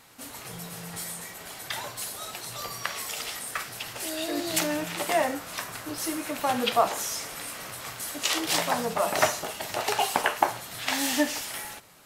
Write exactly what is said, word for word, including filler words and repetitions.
Again, let's see if we can find the bus. Let's see if we can find the bus.